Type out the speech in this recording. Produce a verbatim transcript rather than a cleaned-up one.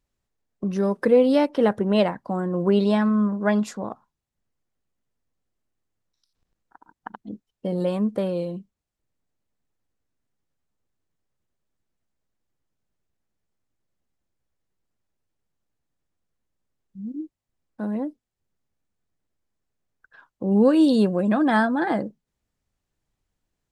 Yo creería que la primera, con William Renshaw. Excelente. Mm, A ver. Uy, bueno, nada mal.